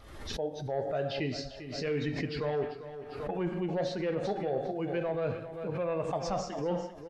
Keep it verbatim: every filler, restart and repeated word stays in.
faults of both benches, Series in control. But we've, we've lost the game of football, but we've been on a, we've been on a fantastic run.